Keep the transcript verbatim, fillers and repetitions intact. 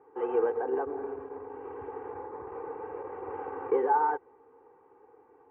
वसल्लम